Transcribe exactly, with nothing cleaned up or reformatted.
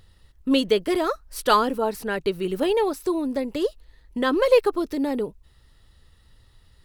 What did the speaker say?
మీ దగ్గర star wars నాటి విలువైన వస్తువు ఉందంటే నమ్మలేకపోతున్నాను.